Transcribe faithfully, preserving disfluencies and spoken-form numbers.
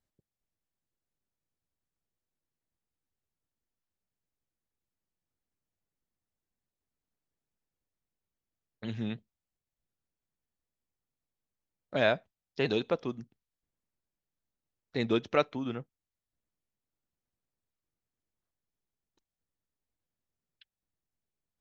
Uhum. É, tem doido pra tudo. Tem doido pra tudo, né?